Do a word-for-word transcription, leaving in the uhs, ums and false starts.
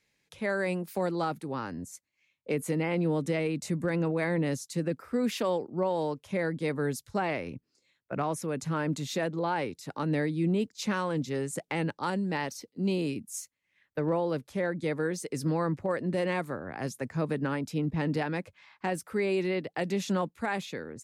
caring for loved ones. It's an annual day to bring awareness to the crucial role caregivers play, but also a time to shed light on their unique challenges and unmet needs. The role of caregivers is more important than ever as the covid nineteen pandemic has created additional pressures